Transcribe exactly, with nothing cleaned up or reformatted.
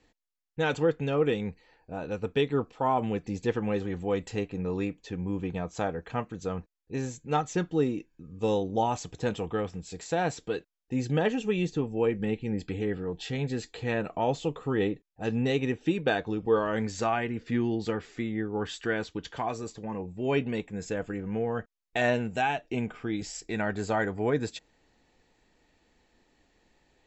Now, it's worth noting uh, that the bigger problem with these different ways we avoid taking the leap to moving outside our comfort zone is not simply the loss of potential growth and success, but these measures we use to avoid making these behavioral changes can also create a negative feedback loop where our anxiety fuels our fear or stress, which causes us to want to avoid making this effort even more. And that increase in our desire to avoid this